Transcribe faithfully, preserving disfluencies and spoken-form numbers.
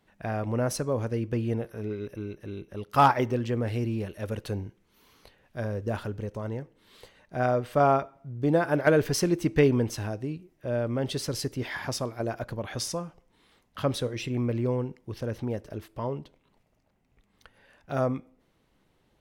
مناسبة، وهذا يبين القاعدة الجماهيرية الإيفرتون داخل بريطانيا. فبناء على الفاسيلتي بايمنتس هذه مانشستر سيتي حصل على أكبر حصة خمسة وعشرين مليون وثلاثمائة ألف باوند.